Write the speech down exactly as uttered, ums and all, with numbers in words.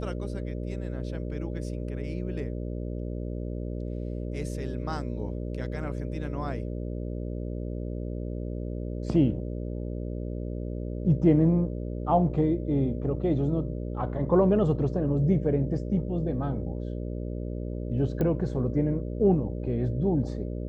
Otra cosa que tienen allá en Perú que es increíble es el mango, que acá en Argentina no hay. Sí. Y tienen, aunque eh, creo que ellos no, acá en Colombia nosotros tenemos diferentes tipos de mangos. Ellos creo que solo tienen uno, que es dulce.